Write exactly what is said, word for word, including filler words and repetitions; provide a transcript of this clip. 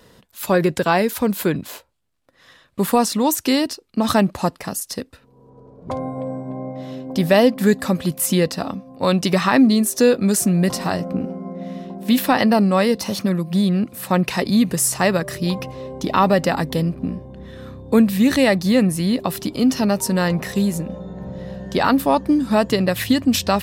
Folge drei von fünf. Bevor es losgeht, noch ein Podcast-Tipp. Die Welt wird komplizierter und die Geheimdienste müssen mithalten. Wie verändern neue Technologien, von K I bis Cyberkrieg, die Arbeit der Agenten? Und wie reagieren sie auf die internationalen Krisen? Die Antworten hört ihr in der vierten Staffel